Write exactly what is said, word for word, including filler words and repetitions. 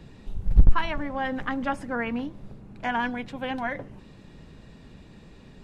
Hi everyone, I'm Jessica Ramey. And I'm Rachel Van Wert.